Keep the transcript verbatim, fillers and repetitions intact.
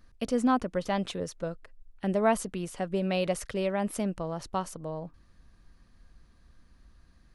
It is not a pretentious book, and the recipes have been made as clear and simple as possible.